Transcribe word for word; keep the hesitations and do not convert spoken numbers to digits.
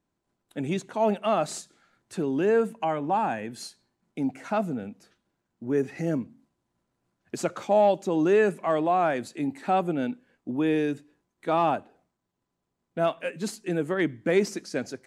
And he's calling us to live our lives in covenant with him. It's a call to live our lives in covenant with God. Now, just in a very basic sense, a